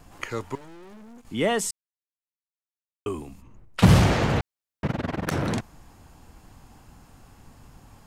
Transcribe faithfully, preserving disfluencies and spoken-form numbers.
Kaboom! Yes. Boom.